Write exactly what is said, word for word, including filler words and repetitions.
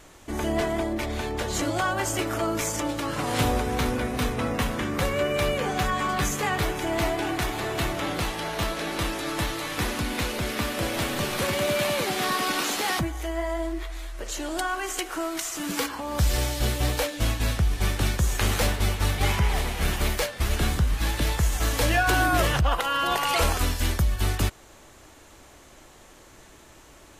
You'll always stay close to my heart.